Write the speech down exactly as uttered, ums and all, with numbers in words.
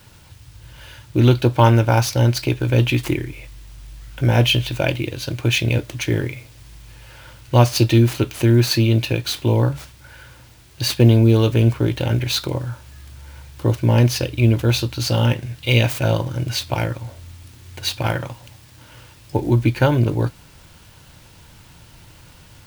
We looked upon the vast landscape of edu-theory, imaginative ideas, and pushing out the dreary. Lots to do, flip through, see, and to explore. The spinning wheel of inquiry to underscore. Growth mindset, universal design, A F L, and the spiral. The spiral. What would become the work?